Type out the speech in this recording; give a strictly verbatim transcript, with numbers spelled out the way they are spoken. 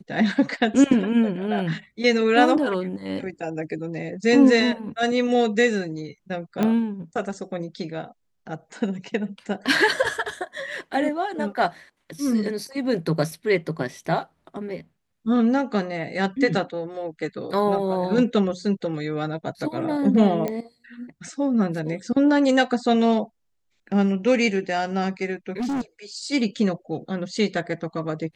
みたいな感じだっうんうんたから、うん。家の裏なんだの方に置いとろうね。いたんだけどね、全うん然うん。何も出ずに、なんうか、ん。ただそこに木があっただけだった。あれはうん、なんか、す、あうん、の水分とかスプレーとかした雨。うん、なんかね、やっうん。てたと思うけど、なんかね、うああ、んともすんとも言わなかったから、そうなんだもね。う、そうなんだね。そう。そんなになんかその、あの、ドリルで穴開けると、きうんびっしりキノコ、あの、椎茸とかができ